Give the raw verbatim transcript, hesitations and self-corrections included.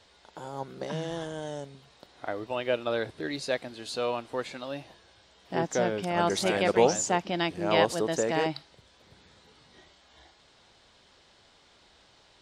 Oh, man. All right, we've only got another thirty seconds or so, unfortunately. That's okay. I'll take every second I can yeah, get with this guy. It.